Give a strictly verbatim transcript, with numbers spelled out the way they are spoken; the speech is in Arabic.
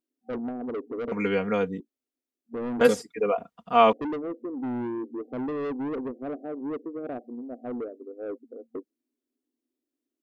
المعاملة الصغيرة اللي بيعملوها دي بس كده بقى. اه كل موسم بيخلوه يجي يحذف حاجة هي تظهر عشان هم يحاولوا يعملوها كده.